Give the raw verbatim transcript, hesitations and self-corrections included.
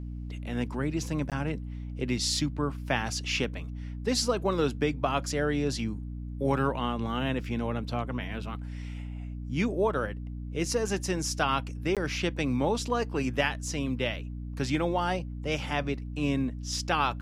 And the greatest thing about it, it is super fast shipping. This is like one of those big box areas you order online, if you know what I'm talking about, Amazon. You order it. It says it's in stock. They are shipping most likely that same day. Because you know why? They have it in stock